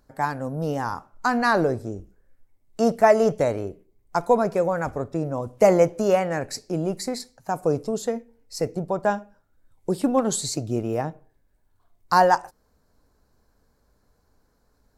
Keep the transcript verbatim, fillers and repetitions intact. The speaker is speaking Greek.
κάνω μία ανάλογη ή καλύτερη, ακόμα και εγώ να προτείνω τελετή έναρξη ή λήξης, θα βοηθούσε σε τίποτα, όχι μόνο στη συγκυρία, αλλά